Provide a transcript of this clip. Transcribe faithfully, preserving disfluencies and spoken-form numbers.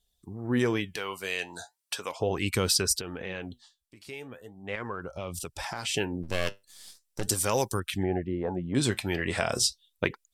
really dove in to the whole ecosystem and became enamored of the passion that the developer community and the user community has. Like